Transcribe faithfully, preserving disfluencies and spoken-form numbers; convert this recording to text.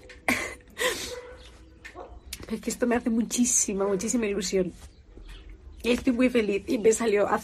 Porque esto me hace muchísima, muchísima ilusión. Y estoy muy feliz y me salió hace